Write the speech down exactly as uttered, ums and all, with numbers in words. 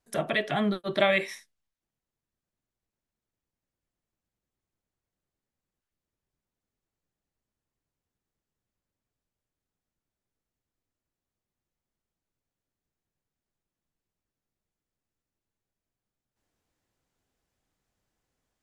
Está apretando otra vez.